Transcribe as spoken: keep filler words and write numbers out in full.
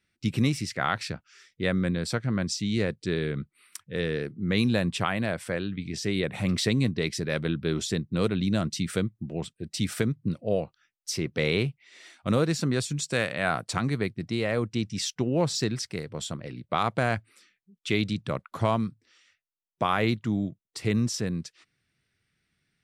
de kinesiske aktier, jamen så kan man sige, at øh, mainland China er faldet. Vi kan se, at Hang Seng-indekset er vel blevet sendt noget, der ligner en ti til femten år tilbage. Og noget af det, som jeg synes, der er tankevækkende, det er jo, det er de store selskaber som Alibaba, J D punktum com, Baidu, Tencent.